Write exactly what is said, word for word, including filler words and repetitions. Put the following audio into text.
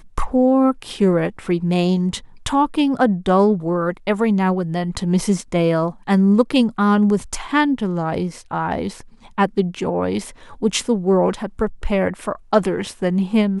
poor curate remained, talking a dull word every now and then to Missus Dale, and looking on with tantalized eyes at the joys which the world had prepared for others than him.